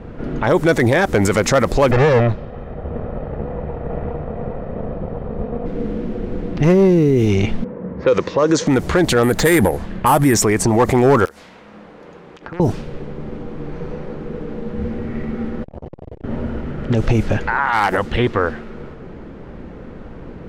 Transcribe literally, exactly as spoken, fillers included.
I hope nothing happens if I try to plug it in. Hey! So the plug is from the printer on the table. Obviously it's in working order. Cool. No paper. Ah, no paper.